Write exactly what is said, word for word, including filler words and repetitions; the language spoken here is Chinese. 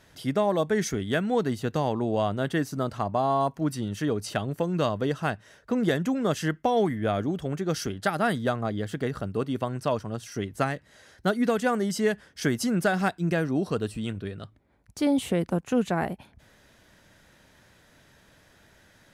提到了被水淹没的一些道路啊，那这次呢塔巴不仅是有强风的危害，更严重呢是暴雨啊，如同这个水炸弹一样啊，也是给很多地方造成了水灾。那遇到这样的一些水浸灾害，应该如何的去应对呢？建水的住宅